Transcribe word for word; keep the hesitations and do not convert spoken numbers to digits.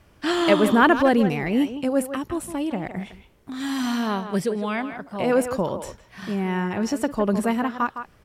It was not a Bloody Mary. It was apple cider. Was it warm or cold? It was cold. Yeah, it was just a cold one because I had a hot